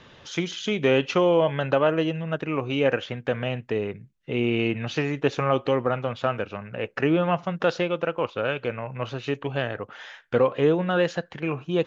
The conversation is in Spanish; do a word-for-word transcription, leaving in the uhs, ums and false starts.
Sí, sí, sí. De hecho, me andaba leyendo una trilogía recientemente. Y no sé si te suena el autor Brandon Sanderson. Escribe más fantasía que otra cosa, ¿eh? Que no, no sé si es tu género. Pero es una de esas trilogías